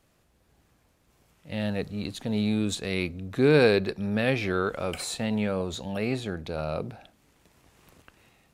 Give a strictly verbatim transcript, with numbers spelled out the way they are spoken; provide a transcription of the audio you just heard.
And it, it's going to use a good measure of Sanyo's laser dub